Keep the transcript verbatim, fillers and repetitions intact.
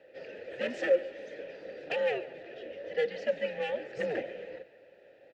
Vincent? Oh, did I do something wrong?